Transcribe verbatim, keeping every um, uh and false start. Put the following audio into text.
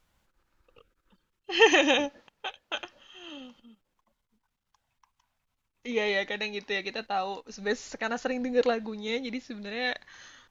Iya ya, kadang gitu ya, kita tahu sebenarnya karena sering denger lagunya, jadi sebenarnya